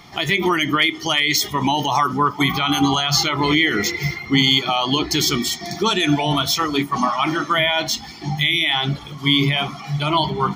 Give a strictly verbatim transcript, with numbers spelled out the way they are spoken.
I think we're in a great place from all the hard work we've done in the last several years. We uh, look to some good enrollment, certainly from our undergrads, and we have done all the work